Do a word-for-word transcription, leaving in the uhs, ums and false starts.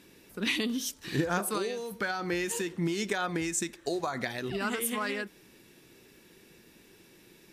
Recht. Ja, obermäßig, megamäßig, obergeil. Ja, das war jetzt